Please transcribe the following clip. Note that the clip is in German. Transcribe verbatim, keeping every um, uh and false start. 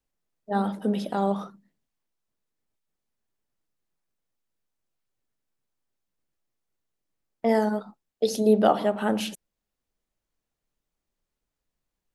Ja, für mich auch. Ja, ich liebe auch japanisches